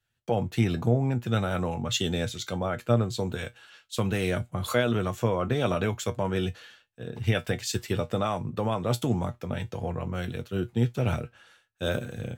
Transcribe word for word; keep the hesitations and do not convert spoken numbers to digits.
om tillgången till den här enorma kinesiska marknaden som det, som det är att man själv vill ha fördelar. Det är också att man vill eh, helt enkelt se till att den an, de andra stormakterna inte har några möjligheter att utnyttja det här. Eh,